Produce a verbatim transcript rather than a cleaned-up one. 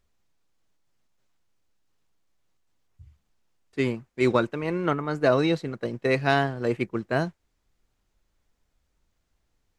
Sí, igual también no nomás de audio, sino también te deja la dificultad.